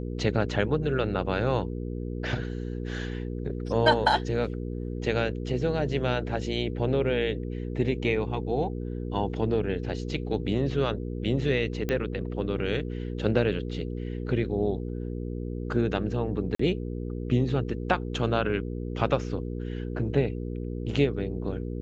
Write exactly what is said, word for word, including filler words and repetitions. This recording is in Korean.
제가 잘못 눌렀나 봐요. 어, 제가, 제가 죄송하지만 다시 번호를 드릴게요 하고, 어, 번호를 다시 찍고 민수한, 민수의 제대로 된 번호를 전달해줬지. 그리고 그 남성분들이 민수한테 딱 전화를 받았어. 근데 이게 웬걸?